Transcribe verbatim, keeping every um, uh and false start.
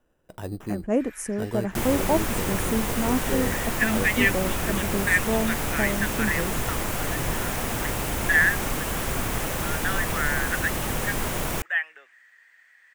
I played it so that a whole orchestra seemed to marshal upon the keyboard under their strong, playing fingers.